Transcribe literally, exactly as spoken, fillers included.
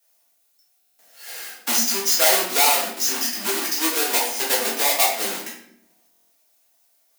Bis zu zwei Blagen sind die Lymphknödel noch von der Mutter abhängig.